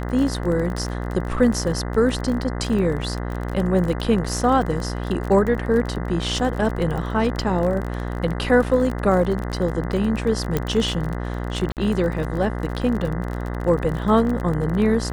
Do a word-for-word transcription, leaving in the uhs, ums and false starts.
these words, the princess burst into tears, and when the king saw this, he ordered her to be shut up in a high tower and carefully guarded till the dangerous magician should either have left the kingdom or been hung on the nearest